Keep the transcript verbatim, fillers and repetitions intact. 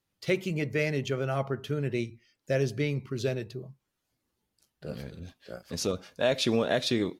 taking advantage of an opportunity that is being presented to them. Definitely, definitely. And so actually, actually,